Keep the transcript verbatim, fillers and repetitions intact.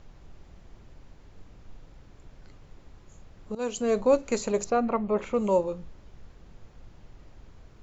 лыжные гонки с александром большуновым